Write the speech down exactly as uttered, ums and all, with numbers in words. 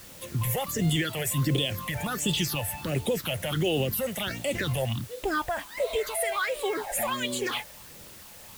двадцать девятого сентября, пятнадцать часов. Парковка торгового центра «Экодом». Папа, купи часы Лайфу, срочно!